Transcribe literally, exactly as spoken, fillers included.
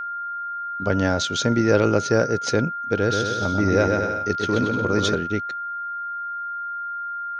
Baina zuzenbidea eraldatzea ez zen, berez, lanbidea, ez zuen ordainsaririk.